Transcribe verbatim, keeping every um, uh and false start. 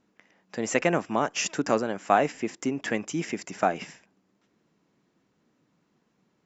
twenty second of March two thousand and five, fifteen twenty fifty five